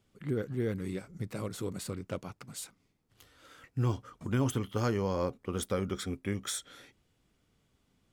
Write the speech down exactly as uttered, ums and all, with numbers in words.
lyö, lyönyt ja mitä oli, Suomessa oli tapahtumassa? No, kun Neuvostoliitto hajoaa tuhatyhdeksänsataayhdeksänkymmentäyksi,